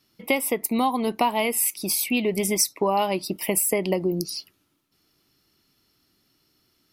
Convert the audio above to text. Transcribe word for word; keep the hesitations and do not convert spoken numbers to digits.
C'était cette morne paresse qui suit le désespoir et qui précède l'agonie.